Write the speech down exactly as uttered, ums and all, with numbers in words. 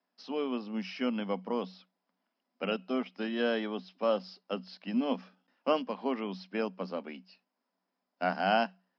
свой возмущенный вопрос про то, что я его спас от скинов, он, похоже, успел позабыть. Ага,